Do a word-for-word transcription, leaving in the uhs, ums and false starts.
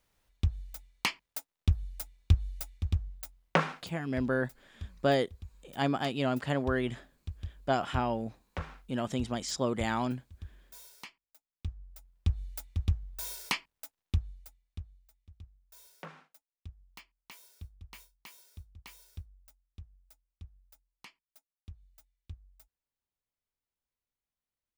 Can't remember, but I'm, I, you know, I'm kind of worried about how, you know, things might slow down.